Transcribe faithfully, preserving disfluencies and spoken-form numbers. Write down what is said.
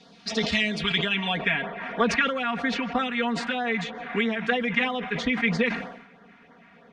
hands with a game like that. Let's go to our official party on stage. We have David Gallop, the Chief Executive.